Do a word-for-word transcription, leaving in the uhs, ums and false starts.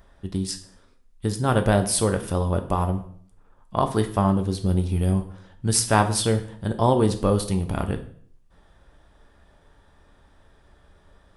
is not a bad sort of fellow at bottom. Awfully fond of his money, you know, Miss Vavasor, and always boasting about it.